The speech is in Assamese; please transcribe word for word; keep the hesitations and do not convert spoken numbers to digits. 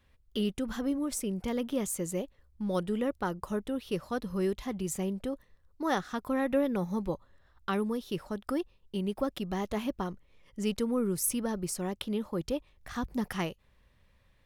এইটো ভাবি মোৰ চিন্তা লাগি আছে যে মডুলাৰ পাকঘৰটোৰ শেষত হৈ উঠা ডিজাইনটো মই আশা কৰাৰ দৰে নহ'ব আৰু মই শেষত গৈ এনেকুৱা কিবা এটাহে পাম যিটো মোৰ ৰুচি বা বিচৰাখিনিৰ সৈতে খাপ নাখায়।